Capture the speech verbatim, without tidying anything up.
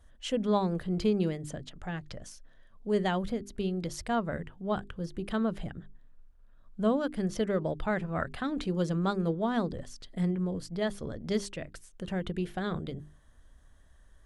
should long continue in such a practice, without its being discovered what was become of him. Though a considerable part of our county was among the wildest and most desolate districts that are to be found in